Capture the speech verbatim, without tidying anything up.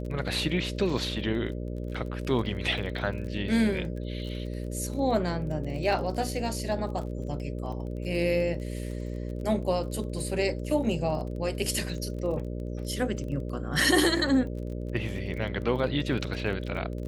なんか知る人ぞ知る格闘技みたいな感じですね。うん、そうなんだね。いや、私が知らなかっただけか。へえ、なんかちょっとそれ興味が湧いてきたからちょっと調べてみようかな。ぜひぜひなんか動画 YouTube とか調べたら